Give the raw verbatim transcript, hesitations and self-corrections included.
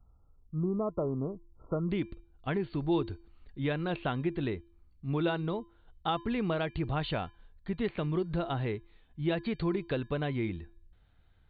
मीनाताईने संदीप आणि सुबोध यांना सांगितले, मुलांनो, आपली मराठी भाषा किती समृद्ध आहे याची थोडी कल्पना येईल.